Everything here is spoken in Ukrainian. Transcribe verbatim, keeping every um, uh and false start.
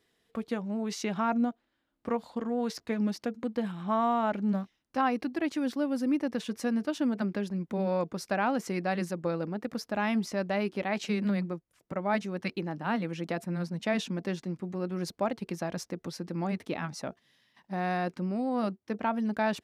потягуся, гарно прохруськаємось, так буде гарно. Так, і тут, до речі, важливо замітити, що це не те, що ми там тиждень постаралися і далі забили. Ми типу стараємося деякі речі, ну, якби впроваджувати і надалі в життя. Це не означає, що ми тиждень побули дуже спортики, зараз типу сидимо і такі, а, все. Е, тому ти правильно кажеш